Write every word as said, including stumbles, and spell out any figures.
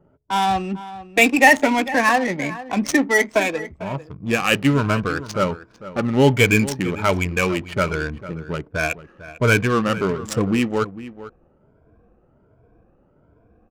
Um, thank you guys so much for having me. I'm super excited. Awesome. Yeah, I do remember. So, I mean, we'll get into how we know each other and things like that. But I do remember, so we worked